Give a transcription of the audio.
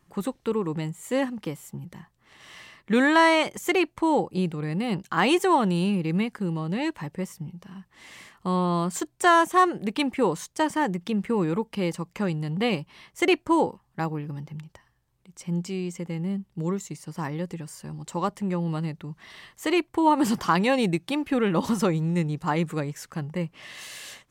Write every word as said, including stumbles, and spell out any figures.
고속도로 로맨스 함께했습니다. 룰라의 쓰리 포 이 노래는 아이즈원이 리메이크 음원을 발표했습니다. 어, 숫자 삼 느낌표, 숫자 사 느낌표 이렇게 적혀 있는데 쓰리 포라고 읽으면 됩니다. 젠지 세대는 모를 수 있어서 알려드렸어요. 뭐 저 같은 경우만 해도 쓰리 포 하면서 당연히 느낌표를 넣어서 읽는 이 바이브가 익숙한데